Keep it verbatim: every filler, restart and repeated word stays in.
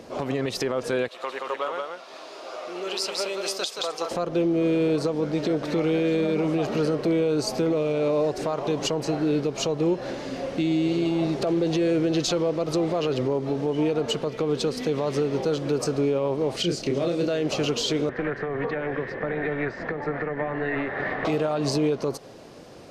powinien mieć w tej walce jakiekolwiek problemy? Nuri Severin jest też bardzo twardym zawodnikiem, który również prezentuje styl otwarty, przący do przodu i tam będzie, będzie trzeba bardzo uważać, bo, bo, bo jeden przypadkowy cios w tej wadze też decyduje o, o wszystkim, ale wydaje mi się, że Krzysiek na tyle, co widziałem go w sparingach, jest skoncentrowany i, i realizuje to,